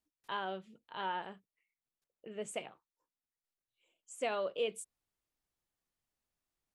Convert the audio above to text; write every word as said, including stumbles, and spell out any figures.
of uh, the sale. So it's